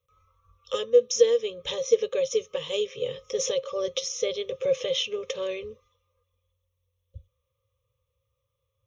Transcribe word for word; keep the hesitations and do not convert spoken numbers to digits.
I'm observing passive-aggressive behaviour, the psychologist said in a professional tone.